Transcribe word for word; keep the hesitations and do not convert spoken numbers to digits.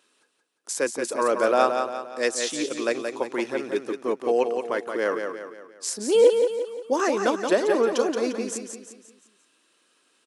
said Miss Arabella, as she at length comprehended the purport of my query. "Smith? Why, not General John Davies?"